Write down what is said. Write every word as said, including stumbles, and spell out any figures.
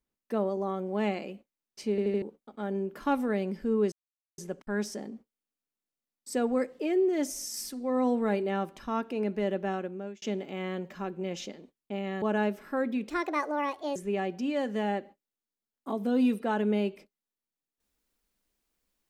go a long way to uncovering who is the person. So we're in this swirl right now of talking a bit about emotion and cognition. And what I've heard you talk about, Laura, is the idea that although you've got to make